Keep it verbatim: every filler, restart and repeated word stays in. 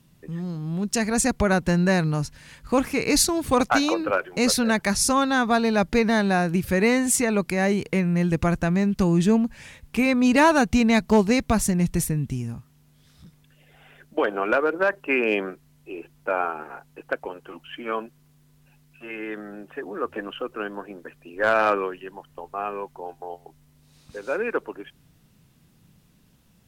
Muchas gracias por atendernos. Jorge, ¿es un fortín? ¿Es una casona? ¿Vale la pena la diferencia, lo que hay en el departamento Ullum? ¿Qué mirada tiene Acodepas en este sentido? Bueno, la verdad que esta, esta construcción, eh, según lo que nosotros hemos investigado y hemos tomado como verdadero, porque